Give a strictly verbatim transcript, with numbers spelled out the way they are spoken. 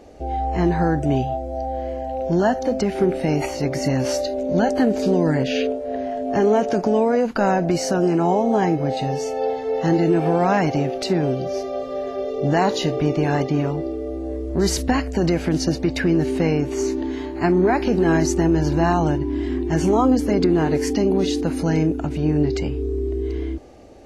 and heard me. Let the different faiths exist. Let them flourish. And let the glory of God be sung in all languages and in a variety of tunes. That should be the ideal. Respect the differences between the faiths and recognize them as valid as long as they do not extinguish the flame of unity.